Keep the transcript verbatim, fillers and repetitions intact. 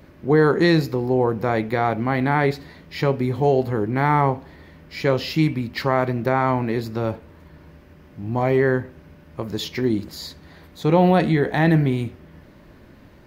Where is the Lord thy God? Mine eyes shall behold her. Now shall she be trodden down as the mire of the streets. So don't let your enemy